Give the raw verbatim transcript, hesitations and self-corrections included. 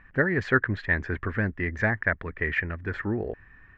Various circumstances prevent the exact application of this rule.